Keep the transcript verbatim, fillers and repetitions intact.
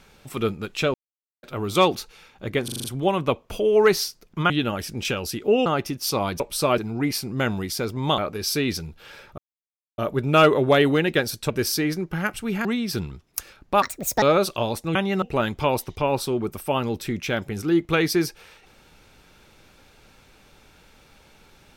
confident that Chelsea get a result against one of the poorest Man United and Chelsea, all United sides, top side in recent memory, says much about this season. Uh, with no away win against the top this season, perhaps we have reason. But Spurs, Arsenal, and United are playing past the parcel with the final two Champions League places.